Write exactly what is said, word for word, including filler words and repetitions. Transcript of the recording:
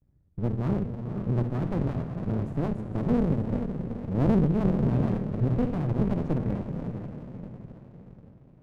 இந்த பாட்டில் நான் சேல்ஸ் பண்ணியிருக்கேன். ஒரு மில்லியனுக்கு மேலே ரிப்பீட் ஆகிறது படிச்சிருக்கேன்.